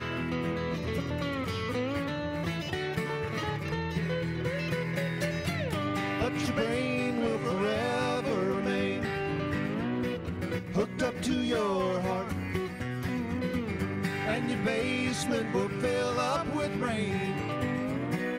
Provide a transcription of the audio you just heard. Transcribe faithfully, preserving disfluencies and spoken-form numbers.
But your brain will forever remain hooked up to your heart, and your basement will fill up with rain